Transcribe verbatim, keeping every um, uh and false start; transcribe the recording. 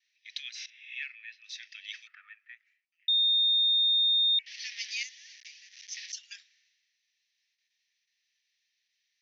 Y tú el viernes, ¿no es cierto? Allí justamente. En la mañana se hace una